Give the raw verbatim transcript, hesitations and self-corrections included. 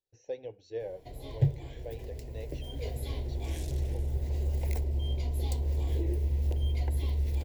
The thing observed, one could find a connection between the experience of